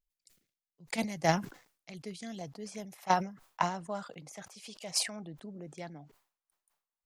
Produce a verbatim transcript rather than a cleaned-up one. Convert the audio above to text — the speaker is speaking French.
Au Canada, elle devient la deuxième femme à avoir une certification de double diamant.